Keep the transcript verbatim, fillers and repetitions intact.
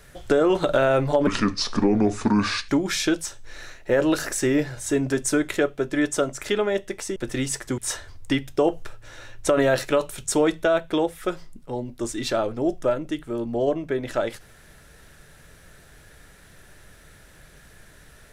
Hotel ähm, haben wir jetzt gerade noch frisch geduscht. Herrlich gewesen. Es sind jetzt wirklich etwa dreiundzwanzig Kilometer gewesen, etwa dreißigtausend tipptopp. Jetzt habe ich eigentlich gerade für zwei Tage gelaufen und das ist auch notwendig, weil morgen bin ich eigentlich